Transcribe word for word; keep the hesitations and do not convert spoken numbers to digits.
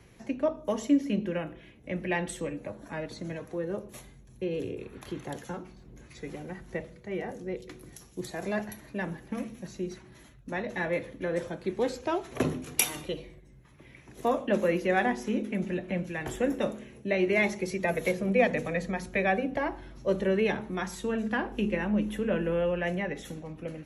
o sin cinturón, en plan suelto. A ver si me lo puedo eh, quitar. Ah, soy ya la experta ya de usar la, la mano, así, ¿vale? A ver, lo dejo aquí puesto, aquí. O lo podéis llevar así, en, pl en plan suelto. La idea es que si te apetece un día te pones más pegadita, otro día más suelta y queda muy chulo. Luego le añades un complemento.